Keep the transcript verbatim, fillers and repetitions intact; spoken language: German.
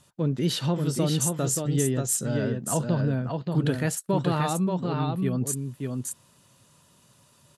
Und ich hoffe Und ich sonst, hoffe dass wir sonst, jetzt, dass wir äh, jetzt, auch noch äh, 'ne auch noch gute 'ne Restwoche gute haben Restwoche und wir haben uns und wir uns